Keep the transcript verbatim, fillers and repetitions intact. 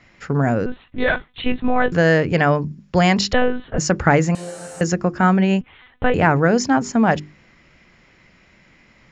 from Rose. Yeah. She's more the, you know, Blanche does a surprising physical comedy. But yeah, Rose not so much.